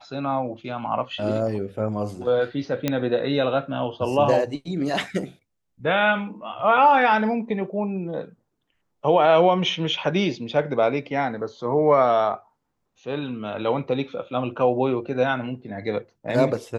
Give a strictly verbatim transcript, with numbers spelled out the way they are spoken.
أحصنة وفيها معرفش إيه، ايوه فاهم قصدك. وفي سفينة بدائية لغاية ما يوصل بس ده لها. قديم يعني. ده اه يعني ممكن يكون، هو هو مش مش حديث، مش هكدب عليك يعني، بس هو فيلم لو انت ليك في افلام الكاوبوي وكده يعني ممكن يعجبك، لا فاهمني. بس